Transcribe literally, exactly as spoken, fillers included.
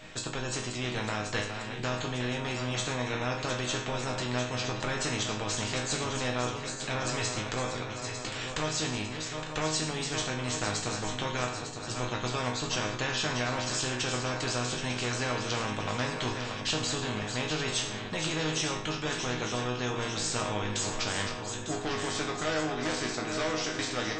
šesto pedeset dvije granate. Datum i vrijeme izmještanja granata bit će poznati nakon što predsjedništvo Bosne i Hercegovine razmjesti procjeni, procjenu izvještaja ministarstva. Zbog toga, zbog takozvanog slučaja Tešan, javnosti se jučer obratio zastupnik S D A u državnom parlamentu Šemsudin Mehmedović, negirajući optužbe koje ga dovode u vezu sa ovim slučajem. Ukoliko se do kraja ovog mjeseca ne završe istrage